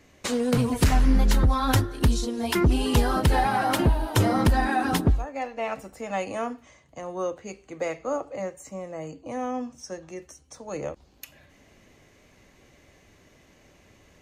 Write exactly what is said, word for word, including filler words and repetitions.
If it's something that you want, then you should make me your girl, your girl. So I got it down to ten A M and we'll pick it back up at ten A M to get to twelve.